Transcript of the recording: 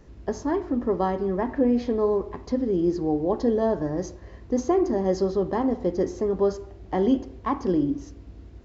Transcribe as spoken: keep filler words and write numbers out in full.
Aside from providing recreational activities for water lovers, the centre has also benefited Singapore's elite athletes.